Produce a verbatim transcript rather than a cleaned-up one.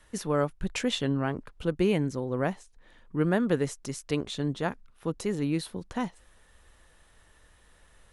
These were of patrician rank, plebeians all the rest. Remember this distinction, Jack, for 'tis a useful test.